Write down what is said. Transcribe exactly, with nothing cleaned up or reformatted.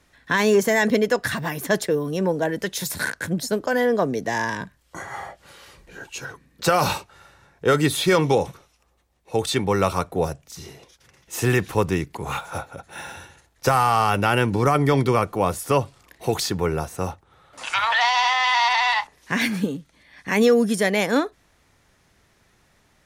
아니 글쎄 남편이 또 가방에서 조용히 뭔가를 또 주섬주섬 꺼내는 겁니다. 자 여기 수영복 혹시 몰라 갖고 왔지. 슬리퍼도 있고. 자 나는 물안경도 갖고 왔어. 혹시 몰라서. 아니 아니 오기 전에 어?